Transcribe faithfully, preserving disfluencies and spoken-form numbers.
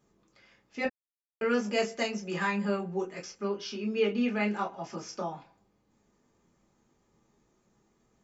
Fearing gas tanks behind her would explode, she immediately ran out of her store.